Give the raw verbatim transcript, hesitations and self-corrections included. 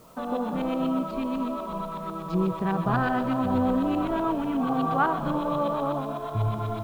Corrente de trabalho, união e muito ardor.